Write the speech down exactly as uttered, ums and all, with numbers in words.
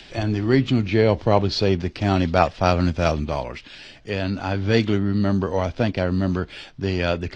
and the regional jail probably saved the county about five hundred thousand dollars. And I vaguely remember, or I think I remember, the uh, the